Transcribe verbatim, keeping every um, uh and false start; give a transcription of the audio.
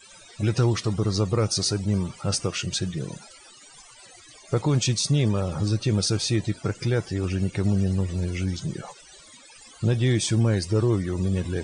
для того, чтобы разобраться с одним оставшимся делом. Покончить с ним, а затем и со всей этой проклятой, уже никому не нужной жизнью. Надеюсь, ума и здоровья у меня для